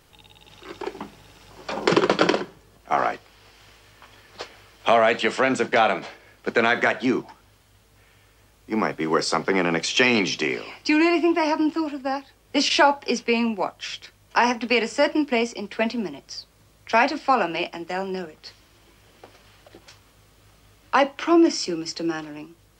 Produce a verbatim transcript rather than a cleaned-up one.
All right. All right, your friends have got him. But then I've got you. You might be worth something in an exchange deal. Do you really think they haven't thought of that? This shop is being watched. I have to be at a certain place in twenty minutes. Try to follow me, and they'll know it. I promise you, Mister Mannering,